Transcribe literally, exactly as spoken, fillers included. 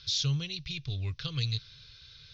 So many people were coming.